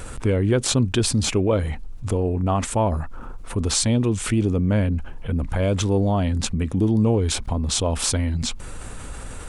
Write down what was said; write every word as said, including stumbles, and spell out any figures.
They are yet some distance away, though not far, for the sandaled feet of the men and the pads of the lions make little noise upon the soft sands.